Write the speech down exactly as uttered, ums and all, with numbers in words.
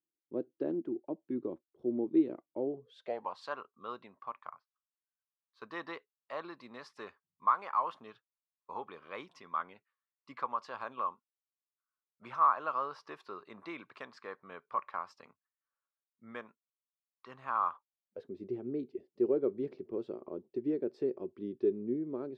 hvordan du opbygger, promoverer og skaber salg med din podcast. Så det er det, alle de næste mange afsnit, forhåbentlig rigtig mange, de kommer til at handle om. Vi har allerede stiftet en del bekendtskab med podcasting, men den her, hvad skal man sige, det her medie, det rykker virkelig på sig, og det virker til at blive den nye markeds